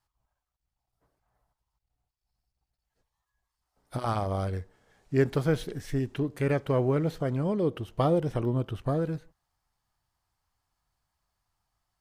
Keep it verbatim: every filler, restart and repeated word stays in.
Ah, vale. Y entonces, si tú, ¿qué era tu abuelo español o tus padres, alguno de tus padres?